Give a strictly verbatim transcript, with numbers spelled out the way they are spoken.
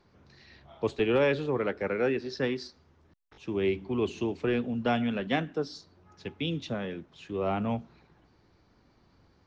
Posterior a eso, sobre la carrera dieciséis, su vehículo sufre un daño en las llantas, se pincha, el ciudadano